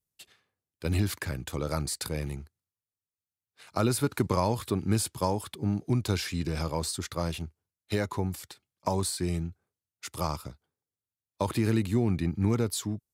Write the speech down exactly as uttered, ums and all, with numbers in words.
dann hilft kein Toleranztraining. Alles wird gebraucht und missbraucht, um Unterschiede herauszustreichen. Herkunft, Aussehen, Sprache. Auch die Religion dient nur dazu,